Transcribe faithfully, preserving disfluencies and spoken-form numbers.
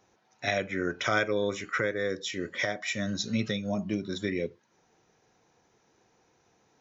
add your titles, your credits, your captions, anything you want to do with this video.